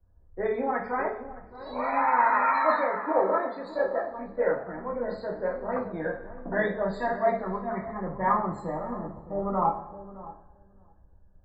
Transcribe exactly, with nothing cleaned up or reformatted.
There, you want to try it? Yeah. Okay, cool. Why don't you set that right there, friend? We're going to set that right here. There you go. Set it right there. We're going to kind of balance that. I'm going to pull it off.